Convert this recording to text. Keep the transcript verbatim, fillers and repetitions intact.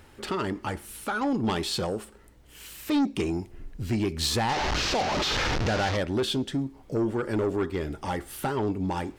time, I found myself thinking the exact thoughts that I had listened to over and over again. I found my